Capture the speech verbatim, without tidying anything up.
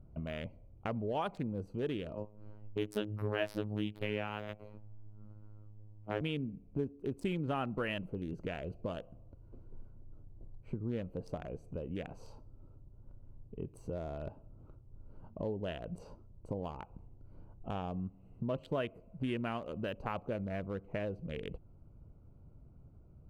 anime. I'm watching this video. It's aggressively chaotic. I mean, it, it seems on brand for these guys, but should reemphasize that yes, it's uh, oh lads, it's a lot. Um, much like the amount that Top Gun Maverick has made.